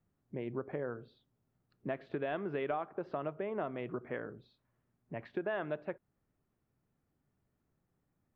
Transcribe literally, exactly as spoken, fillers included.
made repairs. Next to them, Zadok the son of Baana made repairs. Next to them, the